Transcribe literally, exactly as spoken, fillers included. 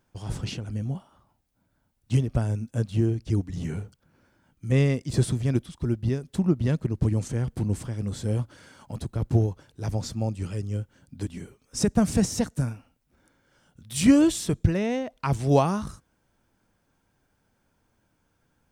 rafraîchir la mémoire. Dieu n'est pas un, un Dieu qui est oublieux, mais il se souvient de tout, ce que le bien, tout le bien que nous pourrions faire pour nos frères et nos sœurs, en tout cas pour l'avancement du règne de Dieu. C'est un fait certain. Dieu se plaît à voir